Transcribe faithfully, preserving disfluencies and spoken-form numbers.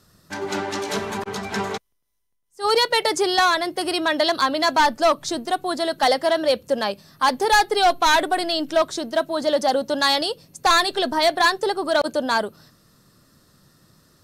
సూర్యాపేట జిల్లా అనంతగిరి మండలం అమీనాబాద్ లో క్షుద్ర పూజలు కలకరం రేపుతున్నాయి. అర్ధరాత్రి ఓ పాడుబడిన ఇంట్లో క్షుద్ర పూజలు జరుగుతున్నాయని స్థానికులు భయభ్రాంతులకు గురవుతున్నారు.